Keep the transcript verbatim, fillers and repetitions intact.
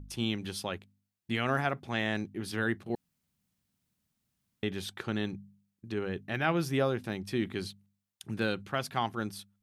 team just like the owner had a plan. It was very poor. They just couldn't do it. And that was the other thing too, because the press conference